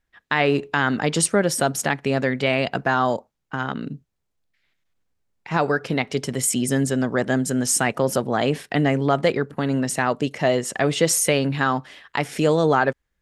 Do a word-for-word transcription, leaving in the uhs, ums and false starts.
I um I just wrote a Substack the other day about um how we're connected to the seasons and the rhythms and the cycles of life. And I love that you're pointing this out, because I was just saying how I feel a lot of